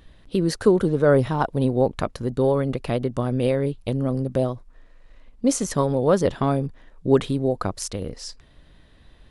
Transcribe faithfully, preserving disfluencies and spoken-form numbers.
He was cool to the very heart when he walked up to the door indicated by Mary and rung the bell. Missus Helmer was at home. Would he walk upstairs?